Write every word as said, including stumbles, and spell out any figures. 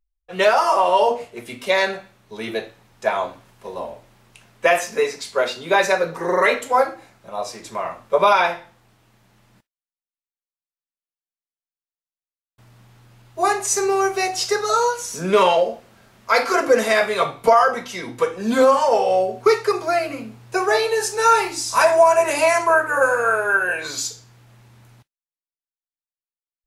No! If you can, leave it down below. That's today's expression. You guys have a great one, and I'll see you tomorrow. Bye-bye. Want some more vegetables? No. I could have been having a barbecue, but no. Quit complaining. The rain is nice. I wanted hamburgers.